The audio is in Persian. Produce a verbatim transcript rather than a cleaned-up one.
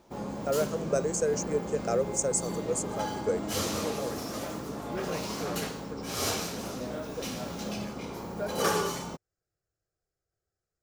قرار همون بلایی سرش بیاد که قرار بود سر سانتا کلاس و فامیلی گای بیاد.